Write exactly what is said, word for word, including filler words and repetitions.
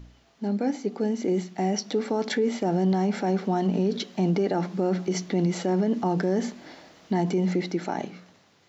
Number sequence is S two four three seven nine five one H and date of birth is twenty-seventh August nineteen fifty-five.